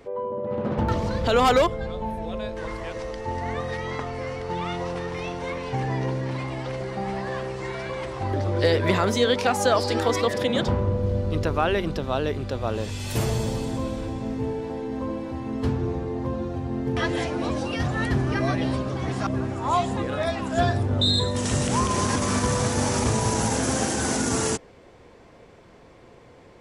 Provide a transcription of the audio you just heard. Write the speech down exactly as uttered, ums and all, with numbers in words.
Hallo, hallo? Äh, wie haben Sie Ihre Klasse auf den Crosslauf trainiert? Intervalle, Intervalle, Intervalle.